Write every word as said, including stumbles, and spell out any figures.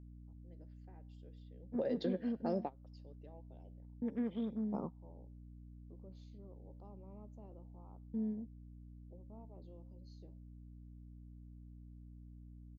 那个 fetch 就巡回，就是他们把球叼回来这样。嗯嗯嗯嗯。然后如果是我爸爸妈妈在的话，嗯，我爸爸就很喜欢